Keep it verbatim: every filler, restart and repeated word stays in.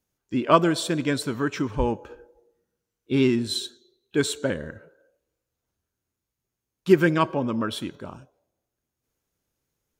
The other sin against the virtue of hope is despair, giving up on the mercy of God.